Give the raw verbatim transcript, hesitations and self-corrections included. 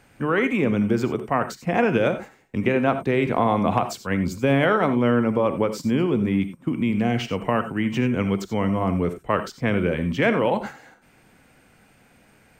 Uranium and visit with Parks Canada and get an update on the hot springs there and learn about what's new in the Kootenay National Park region and what's going on with Parks Canada in general.